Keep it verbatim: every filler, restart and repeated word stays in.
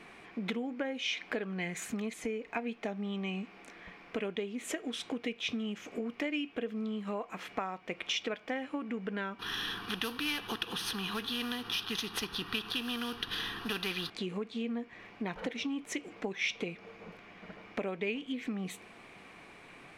drůbež, krmné směsi a vitamíny. Prodej se uskuteční v úterý prvního a v pátek čtvrtého dubna v době od osmi hodin čtyřicet pět minut do devět hodin na tržnici u pošty. Prodej i v místě